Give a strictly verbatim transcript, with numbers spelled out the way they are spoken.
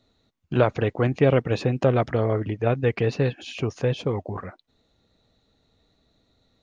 La frecuencia representa la probabilidad de que ese suceso ocurra.